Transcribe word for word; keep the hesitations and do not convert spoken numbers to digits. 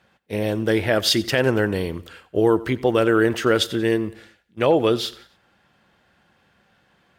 and they have C ten in their name, or people that are interested in Novas,